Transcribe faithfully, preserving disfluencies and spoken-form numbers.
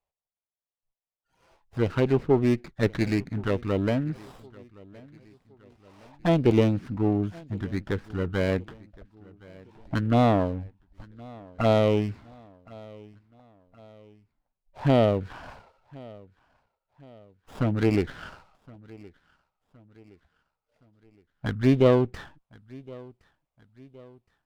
the hydrophobic acrylic intraocular lens, and the lens goes into the capsular bag. And now I have some relief. I breathe out, I breathe out, I breathe out,